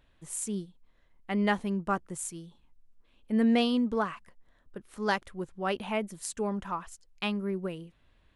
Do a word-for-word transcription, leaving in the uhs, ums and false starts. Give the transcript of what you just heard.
The sea, and nothing but the sea. In the main black, but flecked with white heads of storm-tossed, angry waves.